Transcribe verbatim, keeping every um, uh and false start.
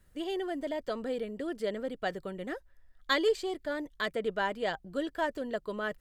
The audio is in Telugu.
పదిహేను వందల తొంభై రెండు జనవరి పదకొండున, అలీ షేర్ ఖాన్ అతడి భార్య గుల్ ఖాతున్ల కుమార్తె.